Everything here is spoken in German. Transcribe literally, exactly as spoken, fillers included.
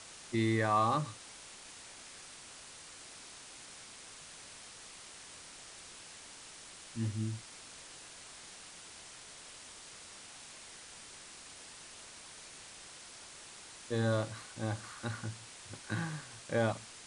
Ja. Mhm. Ja, ja. Ja.